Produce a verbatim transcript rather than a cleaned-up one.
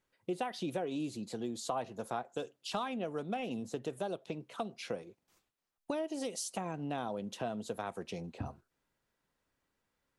It's actually very easy to lose sight of the fact that China remains a developing country. Where does it stand now in terms of average income?